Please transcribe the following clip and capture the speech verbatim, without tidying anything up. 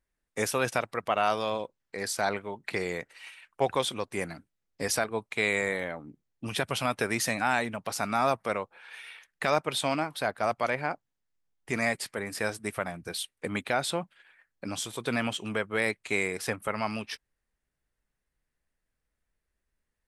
Eso de estar preparado es algo que pocos lo tienen. Es algo que um, muchas personas te dicen, ay, no pasa nada, pero cada persona, o sea, cada pareja tiene experiencias diferentes. En mi caso, nosotros tenemos un bebé que se enferma mucho